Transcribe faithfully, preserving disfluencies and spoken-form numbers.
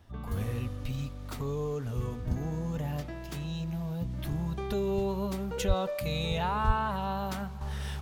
Quel piccolo burattino è tutto ciò che ha,